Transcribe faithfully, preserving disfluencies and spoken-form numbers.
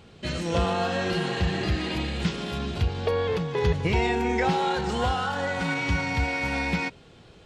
In God's light.